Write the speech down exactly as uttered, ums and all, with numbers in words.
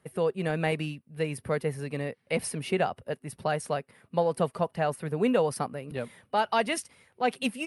thought, you know, maybe these protesters are going to F some shit up at this place, like Molotov cocktails through the window or something. Yep. But I just, like, if you